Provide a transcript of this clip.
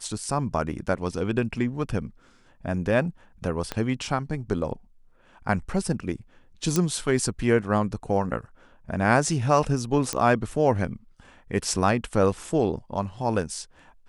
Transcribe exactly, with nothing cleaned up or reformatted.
next to somebody that was evidently with him, and then there was heavy tramping below. And presently Chisholm's face appeared round the corner, and as he held his bull's eye before him, its light fell full on Hollins,